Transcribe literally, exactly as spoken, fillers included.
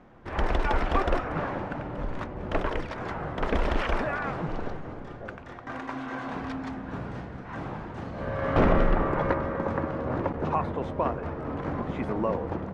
Hostile spotted. She's alone.